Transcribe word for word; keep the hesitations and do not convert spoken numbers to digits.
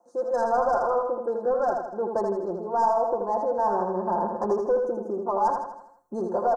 คิดนะว่าแบบว่าคุณปิงก็แบบดูเป็นอย่างที่ว่าว่าคุณแม่ที่น่ารักนะคะอันนี้พูดจริงๆเพราะว่าหญิงก็แบบ